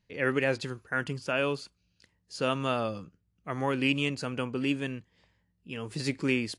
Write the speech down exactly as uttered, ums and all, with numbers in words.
everybody has different parenting styles. Some uh, are more lenient. Some don't believe in, you know, physically